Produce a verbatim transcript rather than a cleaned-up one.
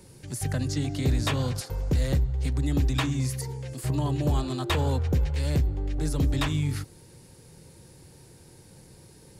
Msikanicheki result, eh, hebu nyem the least. Mfuno wa mwana na top, eh, based on belief.